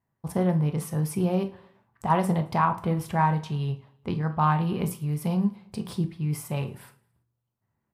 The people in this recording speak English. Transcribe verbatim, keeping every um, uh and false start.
and they dissociate, that is an adaptive strategy that your body is using to keep you safe.